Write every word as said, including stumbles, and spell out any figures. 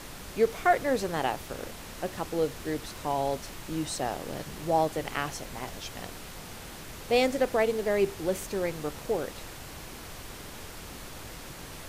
your partners in that effort, a couple of groups called U S O and Walden Asset Management, they ended up writing a very blistering report.